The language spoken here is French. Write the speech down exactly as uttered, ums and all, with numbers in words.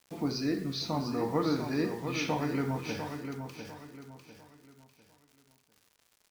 proposé nous semble relever du champ réglementaire.